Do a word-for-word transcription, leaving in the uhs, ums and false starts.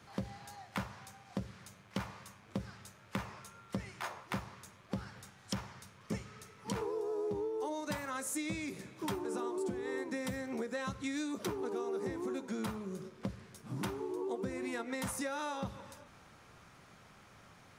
Oh, then I see as I'm stranded without you, I got a handful of goo. Oh, baby, I miss ya.